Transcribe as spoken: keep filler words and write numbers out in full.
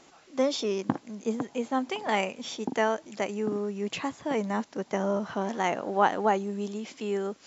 then she is is something like she tell like you you trust her enough to tell her like what what you really feel